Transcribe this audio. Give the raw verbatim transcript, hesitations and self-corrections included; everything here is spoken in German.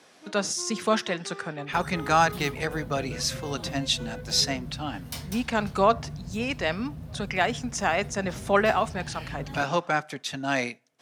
das sich vorstellen zu können. How can God give everybody his full attention at the same time? Wie kann Gott jedem zur gleichen Zeit seine volle Aufmerksamkeit geben? I hope after tonight